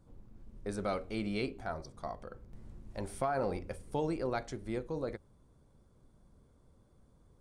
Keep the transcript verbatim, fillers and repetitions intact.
is about eighty-eight pounds of copper. And finally, a fully electric vehicle like a